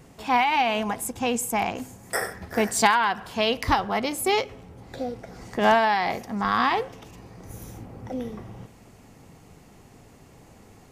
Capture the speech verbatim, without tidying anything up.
K, what's the K say? Good job. Keiko, what is it? Keiko. Good. Ahmad? I mean.